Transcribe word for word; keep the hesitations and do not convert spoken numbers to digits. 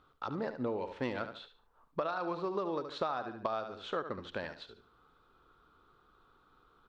I meant no offense, but I was a little excited by the circumstances.